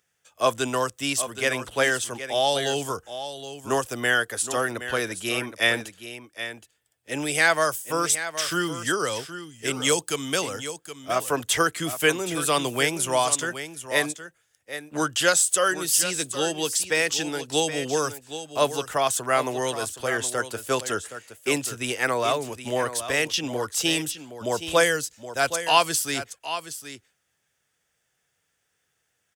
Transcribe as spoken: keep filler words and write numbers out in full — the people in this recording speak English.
of the Northeast. Of We're the getting Northeast. players from We're getting all, players over from all over North America North starting America, to play the game, and the game, and and we have our first have our true, first Euro true Euro in Joachim Miller, in Joachim Miller uh, from Turku, uh, Finland, from who's on the Wings Finland, roster, on the Wings roster. And, and we're just starting we're to see the global expansion, the global, the global worth global of lacrosse around the world as players start to filter start to filter into the N L L, and with more expansion, more teams, more players. That's obviously that's obviously.